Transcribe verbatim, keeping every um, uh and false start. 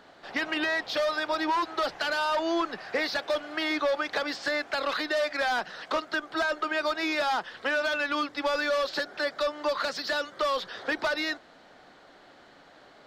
Y en mi lecho de moribundo estará aún ella conmigo, mi camiseta rojinegra, contemplando mi agonía. Me darán el último adiós entre congojas y llantos, mi pariente.